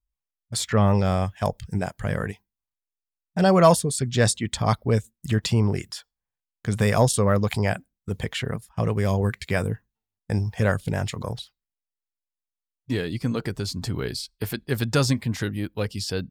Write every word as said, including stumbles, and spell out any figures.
a strong uh, help in that priority. And I would also suggest you talk with your team leads, because they also are looking at the picture of how do we all work together and hit our financial goals. Yeah, you can look at this in two ways. If it if it doesn't contribute, like you said,